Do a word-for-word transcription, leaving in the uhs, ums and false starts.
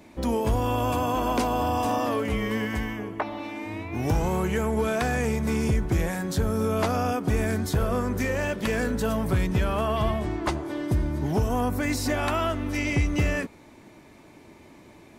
多余，我愿为你变成鹤，变成蝶，变成飞鸟，我飞向你。